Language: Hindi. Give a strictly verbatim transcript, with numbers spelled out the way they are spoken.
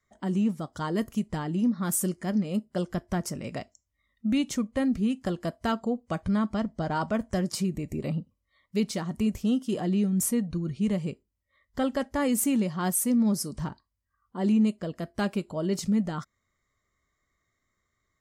अली वकालत की तालीम हासिल करने कलकत्ता चले गए। बी छुट्टन भी कलकत्ता को पटना पर बराबर तरजीह देती रहीं। वे चाहती थीं कि अली उनसे दूर ही रहे। कलकत्ता इसी लिहाज से मौजू था। अली ने कलकत्ता के कॉलेज में दाखिला